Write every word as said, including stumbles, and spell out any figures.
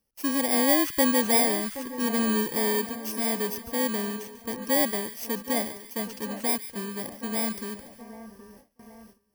She had always been desirous, even in the old, childish playdays, that Gerda should get just exactly what she wanted.